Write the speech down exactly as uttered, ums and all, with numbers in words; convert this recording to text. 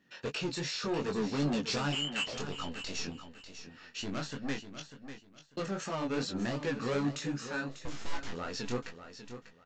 The kids are sure they will win the giant vegetable competition. She must admit, of her father's Mega Grow two thousand fertilizer took